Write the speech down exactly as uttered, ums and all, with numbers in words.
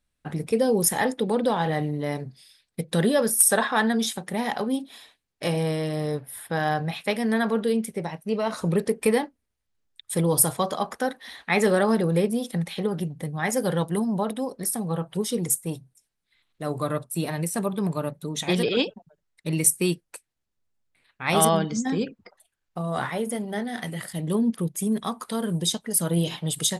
قبل كده، وسألته برضو على ال- الطريقة، بس الصراحة أنا مش فاكراها قوي. آه، فمحتاجة إن أنا برضو أنت تبعتلي بقى خبرتك كده في الوصفات أكتر. عايزة أجربها لولادي، كانت حلوة جدا، وعايزة أجرب لهم برضو، لسه مجربتوش الستيك. لو جربتيه، أنا لسه برضو مجربتوش، عايزة الايه؟ أجرب الستيك. عايزة اه، إن أنا الستيك. اه عايزة إن أنا أدخل لهم بروتين أكتر بشكل صريح، مش